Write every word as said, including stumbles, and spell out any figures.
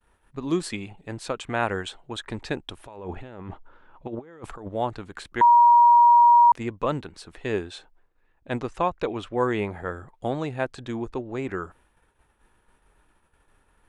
But Lucy, in such matters, was content to follow him, aware of her want of experience, the abundance of his, and the thought that was worrying her only had to do with a waiter.